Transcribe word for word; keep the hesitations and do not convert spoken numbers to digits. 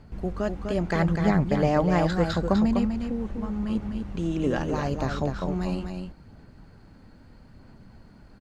กูก็เตรียมการทุกอย่างไปแล้วไงคือเขาก็ไม่ได้พูดว่าไม่ไม่ดีหรืออะไรแต่เขาก็ไม่